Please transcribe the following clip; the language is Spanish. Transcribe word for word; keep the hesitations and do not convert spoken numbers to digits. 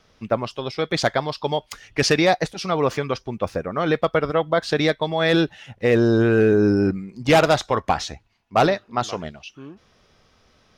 juntamos todo su E P A y sacamos como que sería, esto es una evolución dos punto cero, ¿no? El E P A per dropback sería como el, el yardas por pase, ¿vale? Más vale. o menos.